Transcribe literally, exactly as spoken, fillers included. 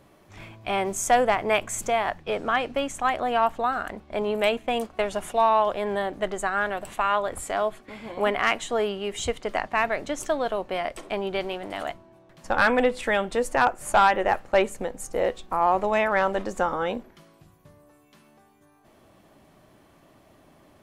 And so that next step, it might be slightly offline, and you may think there's a flaw in the, the design or the file itself, mm-hmm. when actually you've shifted that fabric just a little bit and you didn't even know it. So I'm going to trim just outside of that placement stitch all the way around the design.